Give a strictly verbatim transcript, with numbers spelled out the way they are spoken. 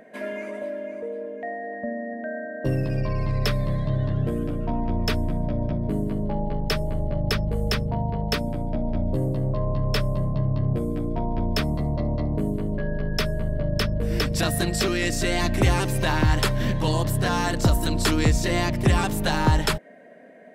Czasem czuję się jak rapstar, popstar. Czasem czuję się jak trapstar.